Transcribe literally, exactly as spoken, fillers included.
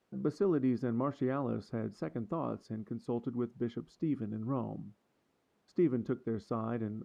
Basilides and Martialis had second thoughts and consulted with Bishop Stephen in Rome. Stephen took their side and